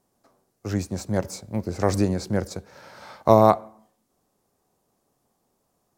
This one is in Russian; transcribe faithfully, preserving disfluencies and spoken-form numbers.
жизни, смерти, ну, то есть рождения, смерти.